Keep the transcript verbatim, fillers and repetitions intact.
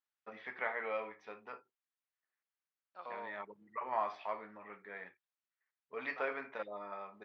دي فكرة حلوة أوي تصدّق؟ يعني آه. هابقى أجرّبها مع أصحابي المرّة الجاية. قُل لي طيب أنت